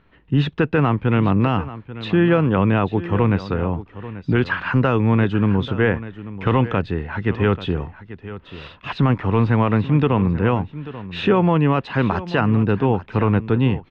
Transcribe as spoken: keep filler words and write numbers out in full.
이십 대 때 남편을 만나 칠 년 연애하고 결혼했어요. 늘 잘한다 응원해주는 모습에 결혼까지 하게 되었지요. 하지만 결혼 생활은 힘들었는데요. 시어머니와 잘 맞지 않는데도 결혼했더니